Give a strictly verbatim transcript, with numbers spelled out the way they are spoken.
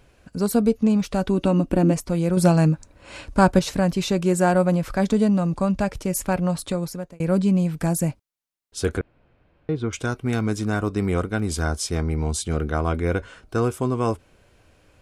s osobitným štatútom pre mesto Jeruzalem. Pápež František je zároveň v každodennom kontakte s farnosťou Svätej rodiny v Gaze. Sekretár so štátmi a medzinárodnými organizáciami Monsignor Gallagher telefonoval